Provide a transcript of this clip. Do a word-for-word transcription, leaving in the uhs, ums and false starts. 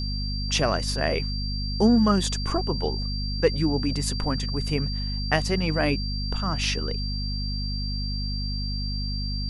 shall I say, almost probable that you will be disappointed with him, at any rate partially.